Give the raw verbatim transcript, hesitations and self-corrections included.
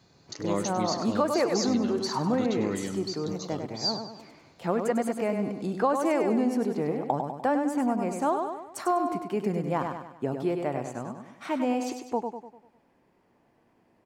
그래서 이것에 울음으로 점을 지기도 했다 그래요. 겨울잠에서 깬 이것에 우는 소리를 어떤 상황에서 처음 듣게 되느냐, 여기에 따라서 한 해 식복